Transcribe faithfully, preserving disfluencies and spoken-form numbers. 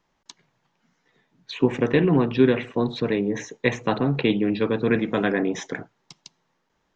Suo fratello maggiore Alfonso Reyes è stato anch'egli un giocatore di pallacanestro.